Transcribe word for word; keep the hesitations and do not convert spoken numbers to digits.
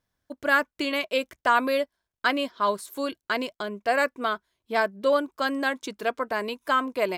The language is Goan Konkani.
उपरांत तिणें एक तमिळ आनी हाऊसफुल आनी अंतरात्मा ह्या दोन कन्नड चित्रपटांनी काम केलें.